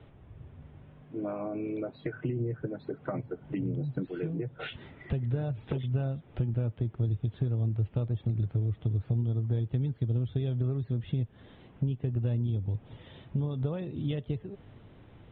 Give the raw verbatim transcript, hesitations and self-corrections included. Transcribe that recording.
на, на всех линиях и на всех станциях линии, у нас тем более две. Тогда, тогда, тогда ты квалифицирован достаточно для того, чтобы со мной разговаривать о Минске, потому что я в Беларуси вообще никогда не был. Но давай я тех...